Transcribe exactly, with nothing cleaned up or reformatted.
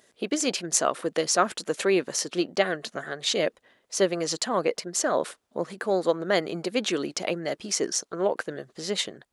He busied himself with this after the three of us had leaped down to the Han ship, serving as a target himself, while he called on the men individually to aim their pieces and lock them in position.